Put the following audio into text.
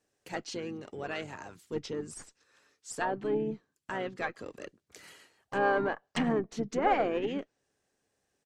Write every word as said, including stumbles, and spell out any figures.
catching what I have, which is, sadly, I have got COVID. Um, today,